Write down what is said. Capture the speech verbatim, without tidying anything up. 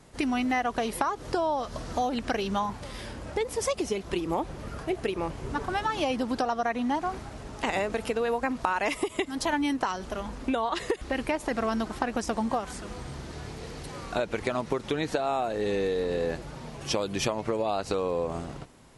L'ultimo in nero che hai fatto o il primo? Penso sai che sia il primo, è il primo. Ma come mai hai dovuto lavorare in nero? Eh, perché dovevo campare. Non c'era nient'altro? No. Perché stai provando a fare questo concorso? Eh, perché è un'opportunità e ci ho, diciamo, provato.